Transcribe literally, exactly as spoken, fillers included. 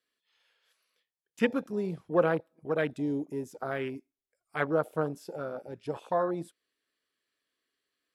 Typically, what I what I do is I I reference uh, a Johari's